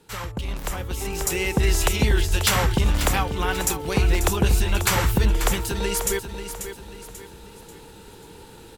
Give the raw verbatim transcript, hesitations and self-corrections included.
Talking privacy's dead, this here's the talking, outlining the way they put us in a coffin, mentally, spiritually.